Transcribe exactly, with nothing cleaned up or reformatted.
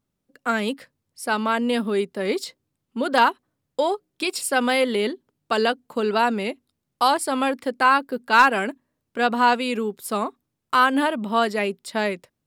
आँखि सामान्य होइत अछि मुदा ओ किछु समय लेल पलक खोलबामे असमर्थताक कारण प्रभावी रूपसँ आन्हर भऽ जाइत छथि।